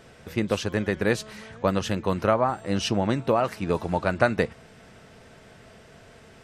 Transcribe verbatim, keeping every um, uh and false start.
mil novecientos setenta y tres, cuando se encontraba en su momento álgido como cantante.